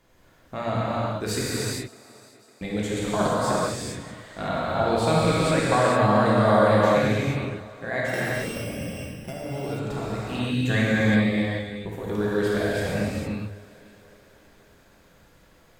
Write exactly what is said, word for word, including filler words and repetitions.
uh, the sixth, which is Carl six. Uh, although some people say Carl and Marty are actually, they're actually, what was the time to eat, drink, before the rigorous fasting.